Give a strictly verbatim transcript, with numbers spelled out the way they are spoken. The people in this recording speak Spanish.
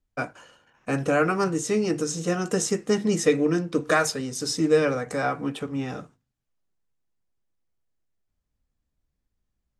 a, a entrar a una maldición y entonces ya no te sientes ni seguro en tu casa y eso sí de verdad que da mucho miedo.